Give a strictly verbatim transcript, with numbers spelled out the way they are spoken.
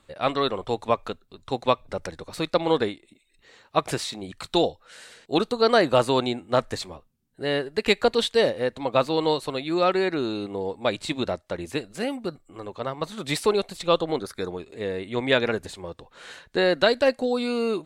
Android のトークバック、トークバックだったりとか、そういったものでアクセスしに行くと、オルトがない画像になってしまう。で、で結果として、えっと、まあ、画像のその ユーアールエル の、まあ、一部だったり、ぜ全部なのかな、まあ、ちょっと実装によって違うと思うんですけれども、えー、読み上げられてしまうと。で、大体こういう